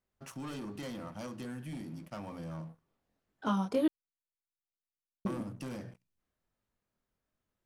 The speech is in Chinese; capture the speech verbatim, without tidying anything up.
除了有电影，还有电视剧，你看过没有？哦，电视。嗯，对，